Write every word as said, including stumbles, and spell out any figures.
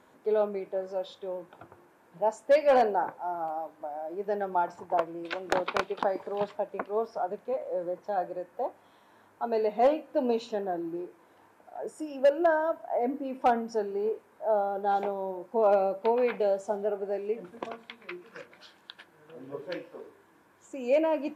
Kilometres ಅಷ್ಟು ರಸ್ತೆಗಳನ್ನು ಇದನ್ನು ಮಾಡಿಸಿದ್ದಾಗಲಿ ಒಂದು twenty five crores thirty crores ಅದಕ್ಕೆ ವೆಚ್ಚ ಆಗಿರುತ್ತೆ. ಆಮೇಲೆ ಹೆಲ್ತ್ ಮಿಷನಲ್ಲಿ ಸಿ ಇವೆಲ್ಲ ಎಂ ಪಿ ಫಂಡ್ಸಲ್ಲಿ ನಾನು ಕೋವಿಡ್ ಸಂದರ್ಭದಲ್ಲಿ ಸಿ ಏನಾಗಿತ್ತು